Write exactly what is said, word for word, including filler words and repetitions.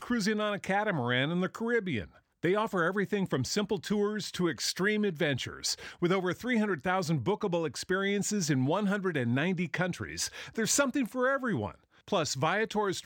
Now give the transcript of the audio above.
cruising on a catamaran in the Caribbean. They offer everything from simple tours to extreme adventures. With over three hundred thousand bookable experiences in one hundred ninety countries, there's something for everyone. Plus, Viator's